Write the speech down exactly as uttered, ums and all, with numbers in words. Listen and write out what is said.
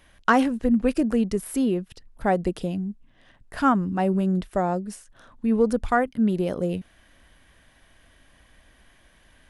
"I have been wickedly deceived," cried the king. "Come, my winged frogs, we will depart immediately."